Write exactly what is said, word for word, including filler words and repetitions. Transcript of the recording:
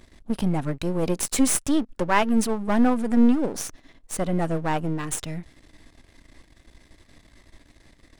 "We can never do it. It's too steep. The wagons will run over the mules," said another wagon master.